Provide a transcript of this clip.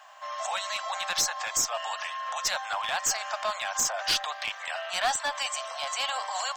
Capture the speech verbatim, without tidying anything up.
Вольны універсітэт свабоды будзе абнаўляцца і папаўняцца штотыдня. І раз на тыдзень у нядзелю вы